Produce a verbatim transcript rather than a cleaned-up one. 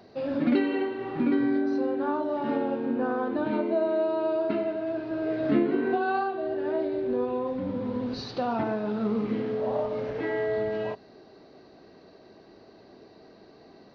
Said I love none other, but it ain't no style.